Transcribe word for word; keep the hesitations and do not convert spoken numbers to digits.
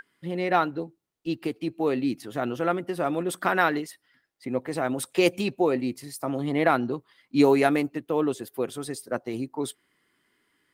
generando y qué tipo de leads. O sea, no solamente sabemos los canales, sino que sabemos qué tipo de leads estamos generando y obviamente todos los esfuerzos estratégicos